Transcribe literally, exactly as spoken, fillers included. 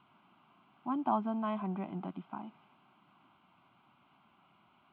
one thousand nine hundred and thirty five